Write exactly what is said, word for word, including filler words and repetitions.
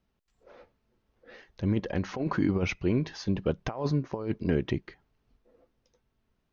Damit ein Funke überspringt, sind über tausend Volt nötig.